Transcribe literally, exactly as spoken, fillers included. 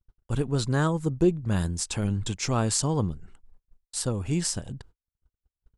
But it was now the big man's turn to try Solomon. So he said,